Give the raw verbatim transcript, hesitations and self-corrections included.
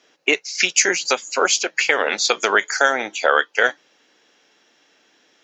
It features the first appearance of the recurring character